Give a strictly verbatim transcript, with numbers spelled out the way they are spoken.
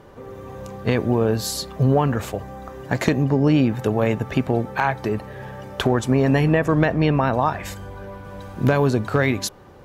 It was wonderful. I couldn't believe the way the people acted towards me, and they never met me in my life. That was a great experience.